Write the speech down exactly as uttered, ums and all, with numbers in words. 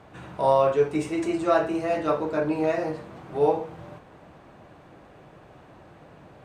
और जो तीसरी चीज़ जो आती है जो आपको करनी है वो